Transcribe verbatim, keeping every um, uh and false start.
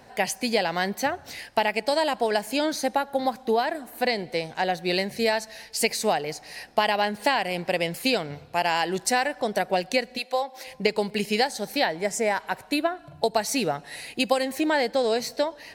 Castilla-La Mancha, para que toda la población sepa cómo actuar frente a las violencias sexuales, para avanzar en prevención, para luchar contra cualquier tipo de complicidad social, ya sea activa o pasiva. Y por encima de todo esto,